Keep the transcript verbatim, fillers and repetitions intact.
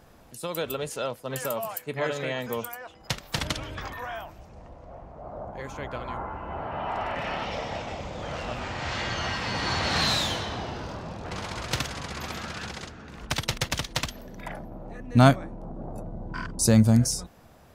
It's all good. Let me self. Let me self. Keep holding the angle. Airstrike down you. No. Seeing things.